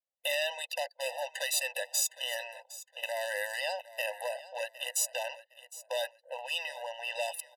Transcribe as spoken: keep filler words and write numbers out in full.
And we talked about home price index in in our area and what, what it's done. But we knew when we left